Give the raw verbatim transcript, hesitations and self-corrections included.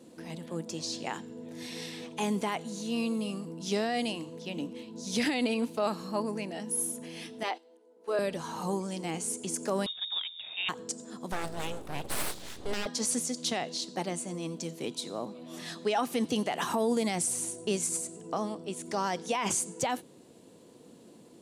incredible this year. And that yearning, yearning, yearning, yearning for holiness, that word holiness is going out of our language, not just as a church, but as an individual. We often think that holiness is, oh, is God. Yes, definitely.